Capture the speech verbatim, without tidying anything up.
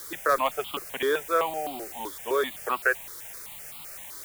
E, para nossa surpresa, o, os dois proprietários